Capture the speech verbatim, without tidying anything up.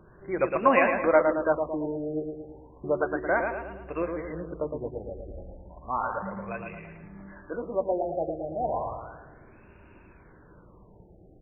Ini udah penuh ya, durabilitas senjata kita. Terus di sini kita juga berbagi. Ah, ada satu lagi. Terus senjata yang tadi merah.